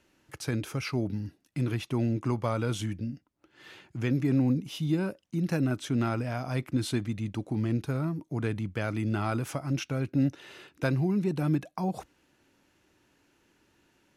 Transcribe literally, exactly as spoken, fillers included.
Akzent verschoben in Richtung globaler Süden. Wenn wir nun hier internationale Ereignisse wie die Documenta oder die Berlinale veranstalten, dann holen wir damit auch